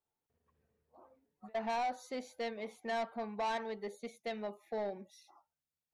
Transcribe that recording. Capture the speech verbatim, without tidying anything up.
The house system is now combined with the system of forms.